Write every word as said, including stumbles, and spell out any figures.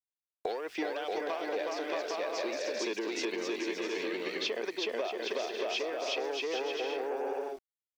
Or if you're an Apple Podcast, please consider share the share, share, share, share, share.